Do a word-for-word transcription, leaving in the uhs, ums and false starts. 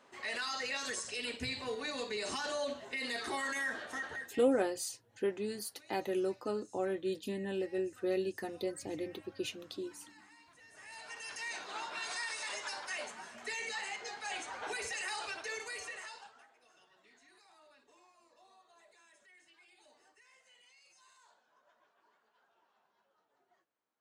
And all the other skinny people, we will be huddled in the corner. Floras produced at a local or a regional level rarely contains identification keys.